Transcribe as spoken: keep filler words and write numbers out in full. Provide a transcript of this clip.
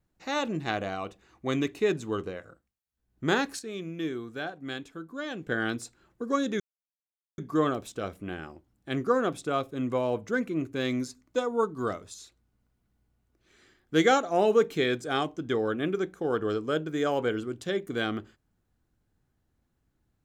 hadn't had out when the kids were there. Maxine knew that meant her grandparents were going to do grown-up stuff now, and grown-up stuff involved drinking things that were gross. They got all the kids out the door and into the corridor that led to the elevators that would take them